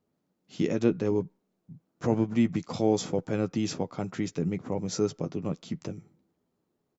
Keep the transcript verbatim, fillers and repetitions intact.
He added there will probably be calls for penalties for countries that make promises but do not keep them.